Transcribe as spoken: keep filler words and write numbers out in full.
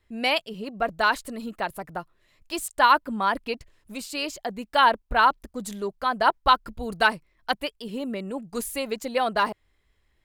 ਮੈਂ ਇਹ ਬਰਦਾਸ਼ਤ ਨਹੀਂ ਕਰ ਸਕਦਾ ਕੀ ਸਟਾਕ ਮਾਰਕੀਟ ਵਿਸ਼ੇਸ਼ ਅਧਿਕਾਰ ਪ੍ਰਾਪਤ ਕੁੱਝ ਲੋਕਾਂ ਦਾ ਪੱਖ ਪੂਰਦਾ ਹੈ ਅਤੇ ਇਹ ਮੈਨੂੰ ਗੁੱਸੇ ਵਿੱਚ ਲਿਆਉਂਦਾ ਹੈ।